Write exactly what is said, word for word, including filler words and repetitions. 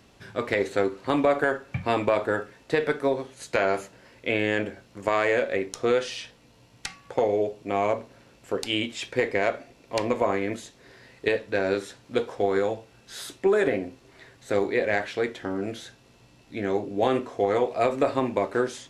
Okay, so humbucker, humbucker, typical stuff, and via a push pull knob for each pickup on the volumes, it does the coil splitting. So it actually turns, you know, one coil of the humbuckers